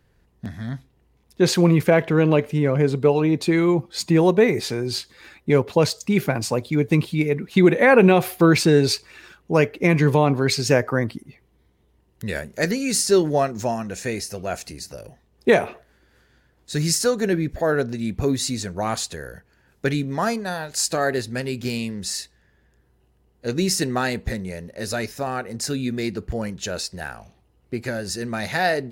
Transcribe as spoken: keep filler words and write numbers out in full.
Mm-hmm. Just when you factor in like the, you know, his ability to steal a base is, you know, plus defense, like you would think he had, he would add enough versus like Andrew Vaughn versus Zach Greinke. Yeah. I think you still want Vaughn to face the lefties though. Yeah. So he's still going to be part of the postseason roster, but he might not start as many games, at least in my opinion, as I thought until you made the point just now. Because in my head,